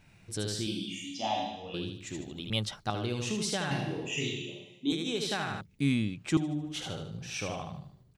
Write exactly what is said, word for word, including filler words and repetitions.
则是以徐佳莹为主，里面唱到柳树下有睡莲，莲叶上玉珠成双。